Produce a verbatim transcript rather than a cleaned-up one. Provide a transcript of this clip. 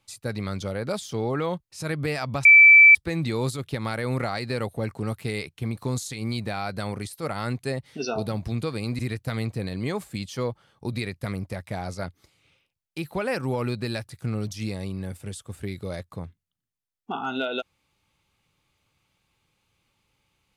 necessità di mangiare da solo, sarebbe abbastanza spendioso chiamare un rider o qualcuno che, che mi consegni da, da un ristorante, esatto, o da un punto vendita direttamente nel mio ufficio o direttamente a casa. E qual è il ruolo della tecnologia in Fresco Frigo, ecco? Ma la, la...